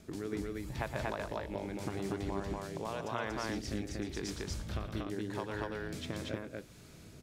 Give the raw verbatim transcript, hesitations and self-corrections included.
really, really have that light bulb moment for me with Mari. A lot of times you tend to just copy your color chant